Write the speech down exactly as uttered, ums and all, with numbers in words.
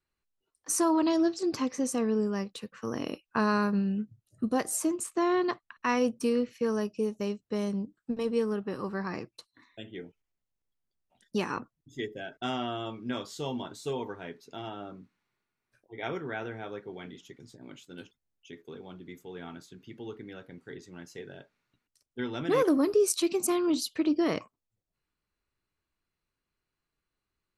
So when I lived in Texas, I really liked Chick-fil-A. Um, but since then, I do feel like they've been maybe a little bit overhyped. Thank you. Yeah. Appreciate that. Um, no, so much, so overhyped. Um, like I would rather have like a Wendy's chicken sandwich than a Chick-fil-A one, to be fully honest. And people look at me like I'm crazy when I say that. Their No, lemonade, the Wendy's chicken sandwich is pretty good.